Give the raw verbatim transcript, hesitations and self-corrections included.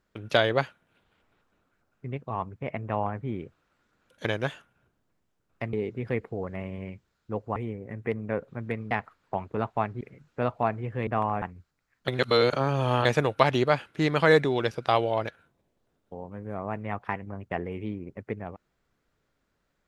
สนใจปะที่นึกออกมีแค่แอนดรอยพี่อันนั้นนะแอนดี้ที่เคยโผล่ในโลกวาพี่มันเป็นมันเป็นจากของตัวละครที่ตัวละครที่เคยดอนอังเดอร์เบอร์อ่าไงสนุกปะดีปะพี่ไม่ค่อยได้ดูเลยสตาร์วอร์เนี่ยโอ้มันเป็นแบบว่าแนวการเมืองจัดเลยพี่มันเป็นแบบ